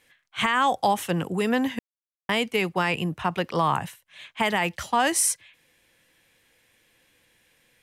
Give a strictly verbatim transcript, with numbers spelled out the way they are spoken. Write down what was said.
how often women who made their way in public life had a close